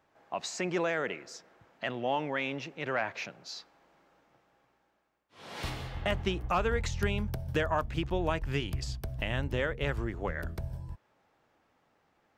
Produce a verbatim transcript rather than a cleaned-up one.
of singularities and long-range interactions. At the other extreme, there are people like these, and they're everywhere.